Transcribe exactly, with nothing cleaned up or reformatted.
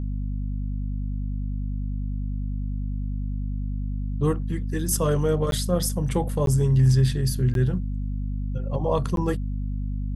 Dört büyükleri saymaya başlarsam çok fazla İngilizce şey söylerim. Ama aklımdaki